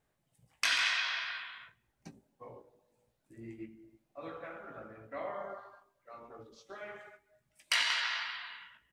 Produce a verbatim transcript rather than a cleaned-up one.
Both. The other counters, I mean guard, John throws a strike.